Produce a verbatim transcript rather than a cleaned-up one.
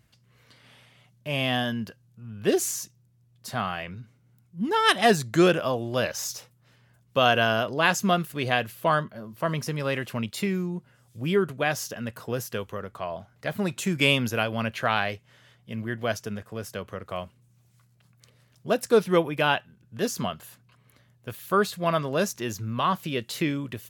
And this time, not as good a list. But uh, last month we had Farm Farming Simulator twenty-two, Weird West, and the Callisto Protocol. Definitely two games that I want to try in Weird West and the Callisto Protocol. Let's go through what we got this month. The first one on the list is Mafia two